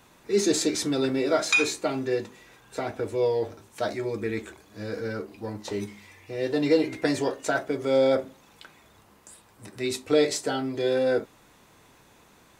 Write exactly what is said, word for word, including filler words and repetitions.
It's a six millimeter. That's the standard type of hole that you will be uh, uh, wanting. Uh, then again, it depends what type of uh, these plates stand uh,